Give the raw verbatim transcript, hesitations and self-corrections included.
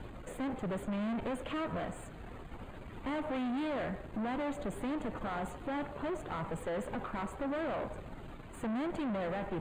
sent to this man is countless. Every year, letters to Santa Claus flood post offices across the world, cementing their reputation